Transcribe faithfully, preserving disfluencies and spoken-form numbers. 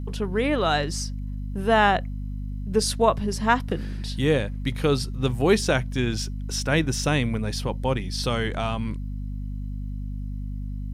to realise that the swap has happened. Yeah, because the voice actors stay the same when they swap bodies. So, um,